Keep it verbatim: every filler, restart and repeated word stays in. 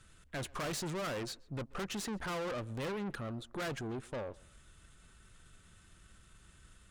As prices rise, the purchasing power of their incomes gradually falls.